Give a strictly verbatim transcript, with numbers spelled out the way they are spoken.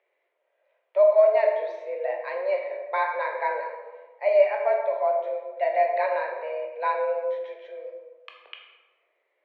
Togo nye du si le anyiehe kpa na Ghana eye eƒe toxɔdu te ɖe Ghana de la ŋu tututu.